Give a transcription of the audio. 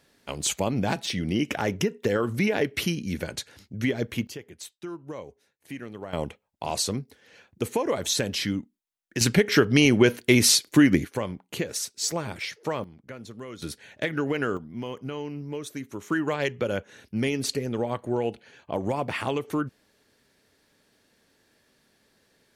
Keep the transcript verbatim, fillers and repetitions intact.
Sounds fun. That's unique. I get there. V I P event. V I P tickets. Third row. Feet on the round. Awesome. The photo I've sent you is a picture of me with Ace Frehley from Kiss, Slash, from Guns N' Roses. Egner Winter, mo- known mostly for Free Ride, but a mainstay in the rock world. Uh, Rob Halford.